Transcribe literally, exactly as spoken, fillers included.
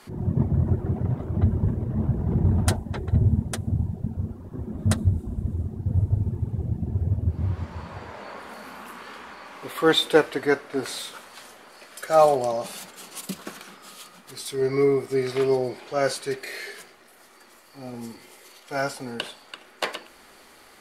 The first step to get this cowl off is to remove these little plastic um, fasteners.